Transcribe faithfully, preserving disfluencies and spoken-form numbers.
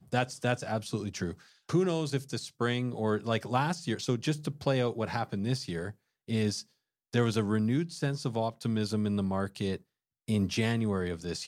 That's that's absolutely true. Who knows if the spring or like last year, so just to play out what happened this year is there was a renewed sense of optimism in the market in January of this